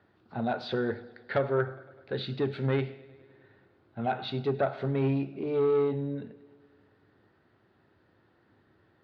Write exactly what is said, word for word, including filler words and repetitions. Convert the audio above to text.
and that's her cover that she did for me, and that she did that for me in